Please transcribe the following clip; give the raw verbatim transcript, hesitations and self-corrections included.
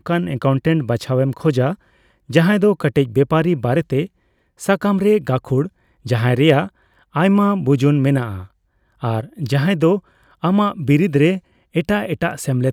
ᱠᱟᱱ ᱮᱠᱟᱩᱱᱴᱟᱱᱴ ᱵᱟᱪᱷᱟᱣᱮᱢ ᱠᱷᱚᱡᱟ ᱡᱟᱦᱟᱸᱭ ᱫᱚ ᱠᱟᱹᱴᱤᱡ ᱵᱮᱯᱟᱨᱤ ᱵᱟᱨᱮᱛᱮ ᱥᱟᱠᱟᱢ ᱨᱮ ᱜᱟᱹᱠᱷᱩᱲ, ᱡᱟᱦᱟᱸᱭ ᱨᱮᱭᱟᱜ ᱟᱭᱢᱟ ᱵᱩᱡᱩᱱ ᱢᱮᱱᱟᱜᱼᱟ ᱟᱨ ᱡᱟᱦᱟᱸᱭ ᱫᱚ ᱟᱢᱟᱜ ᱵᱤᱨᱤᱫ ᱨᱮ ᱮᱴᱟᱜ ᱮᱴᱟᱜ ᱥᱮᱢᱞᱮᱫ